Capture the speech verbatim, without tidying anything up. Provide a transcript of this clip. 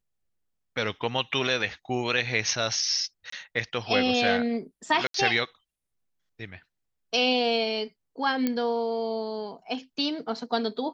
Pero ¿cómo tú le descubres esas, estos juegos? O sea, Em, ¿sabes lo- se qué? vio, dime. Eh, cuando Steam, o sea, cuando tú